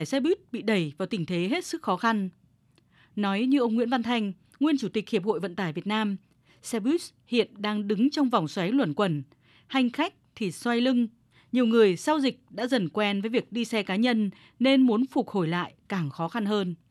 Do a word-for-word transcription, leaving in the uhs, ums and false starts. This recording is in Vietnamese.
xe buýt bị đẩy vào tình thế hết sức khó khăn. Nói như ông Nguyễn Văn Thanh, nguyên Chủ tịch Hiệp hội Vận tải Việt Nam, xe buýt hiện đang đứng trong vòng xoáy luẩn quẩn, hành khách thì xoay lưng. Nhiều người sau dịch đã dần quen với việc đi xe cá nhân nên muốn phục hồi lại càng khó khăn hơn.